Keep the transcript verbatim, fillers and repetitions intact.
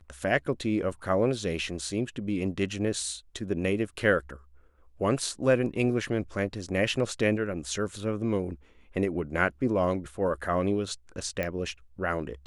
The faculty of colonization seems to be indigenous to the native character. Once let an Englishman plant his national standard on the surface of the moon, and it would not be long before a colony was established round it.